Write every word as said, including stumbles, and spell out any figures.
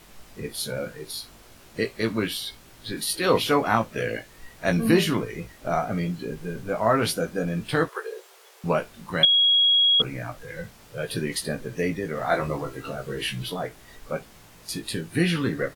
It's uh, it's it, it was it's still so out there, and mm-hmm. visually, uh, I mean, the, the the artists that then interpreted what Grant was putting out there uh, to the extent that they did, or I don't know what the collaboration was like, but to to visually represent